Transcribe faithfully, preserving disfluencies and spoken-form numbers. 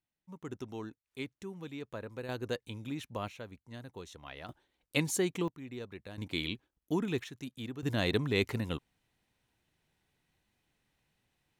താരതമ്യപ്പെടുത്തുമ്പോൾ ഏറ്റവും വലിയ പരമ്പരാഗത ഇംഗ്ലീഷ് ഭാഷാ വിജ്ഞാനകോശമായ എൻസൈക്ലോപീഡിയ ബ്രിട്ടാനിക്കയിൽ ഒരു ലക്ഷത്തി ഇരുപതിനായിരം ലേഖനങ്ങളുണ്ട്.